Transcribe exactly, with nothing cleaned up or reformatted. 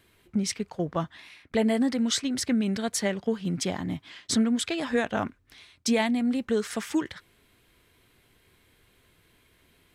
etniske grupper, blandt andet det muslimske mindretal rohingyerne, som du måske har hørt om. De er nemlig blevet forfulgt